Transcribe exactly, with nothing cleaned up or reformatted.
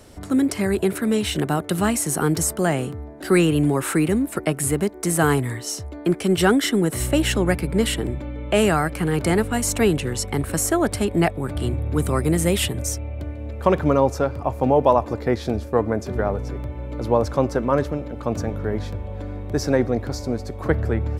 Complementary information about devices on display, creating more freedom for exhibit designers. In conjunction with facial recognition, A R can identify strangers and facilitate networking with organizations. Konica Minolta offer mobile applications for augmented reality, as well as content management and content creation. This enabling customers to quickly